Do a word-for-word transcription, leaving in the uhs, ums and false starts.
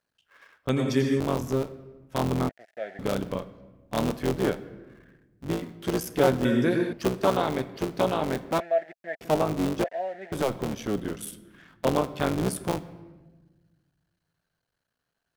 Hani Cem Yılmaz da Fundamentals'taydı galiba. Anlatıyordu ya. Bir turist geldiğinde Sultanahmet, Sultanahmet ben var gitmek falan deyince aa ne güzel konuşuyor diyoruz. Ama kendimiz kon